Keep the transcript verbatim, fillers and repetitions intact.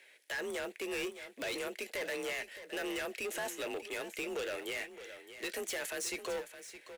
tám nhóm tiếng Ý, bảy nhóm tiếng Tây Ban Nha, năm nhóm tiếng Pháp và một nhóm tiếng Bồ Đào Nha. Đức Thánh Cha Francisco